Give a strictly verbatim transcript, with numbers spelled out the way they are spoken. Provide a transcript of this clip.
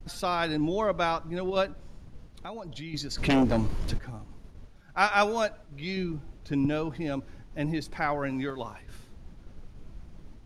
side and more about, you know what? I want Jesus' kingdom to come. I, I want you to know him and his power in your life.